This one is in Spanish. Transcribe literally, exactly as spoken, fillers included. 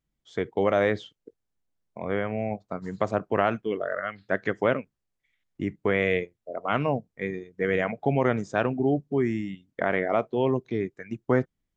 se cobra de eso. No debemos también pasar por alto la gran amistad que fueron. Y pues, hermano, eh, deberíamos como organizar un grupo y agregar a todos los que estén dispuestos